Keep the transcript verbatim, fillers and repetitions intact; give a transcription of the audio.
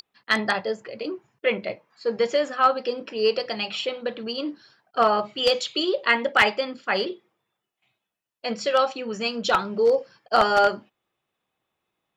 and that is getting printed. So this is how we can create a connection between uh, P H P and the Python file instead of using Django uh,